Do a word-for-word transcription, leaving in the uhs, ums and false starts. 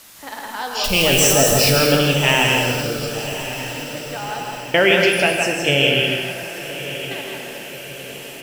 chance that Germany had. Very defensive game.